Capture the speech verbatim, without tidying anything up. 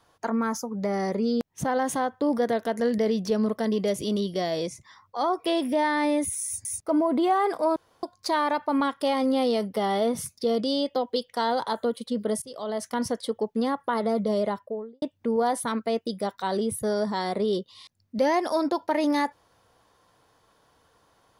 termasuk dari salah satu gatal-gatal dari jamur Candidase ini guys. Oke guys, kemudian untuk cara pemakaiannya ya guys, jadi topikal atau cuci bersih oleskan secukupnya pada daerah kulit dua sampai tiga kali sehari. Dan untuk peringatan